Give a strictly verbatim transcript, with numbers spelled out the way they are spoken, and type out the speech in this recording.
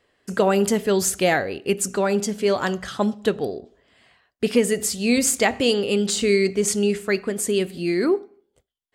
going to feel scary. It's going to feel uncomfortable because it's you stepping into this new frequency of you